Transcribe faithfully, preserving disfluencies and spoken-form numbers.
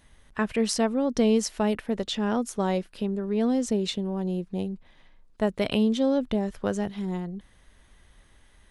After several days' fight for the child's life came the realization one evening that the angel of death was at hand.